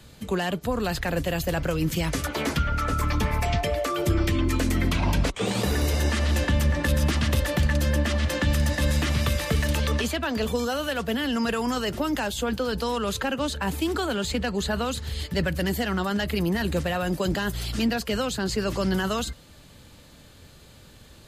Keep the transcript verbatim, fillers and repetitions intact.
circular por las carreteras de la provincia. Sepan que el juzgado de lo penal número uno de Cuenca ha suelto de todos los cargos a cinco de los siete acusados de pertenecer a una banda criminal que operaba en Cuenca, mientras que dos han sido condenados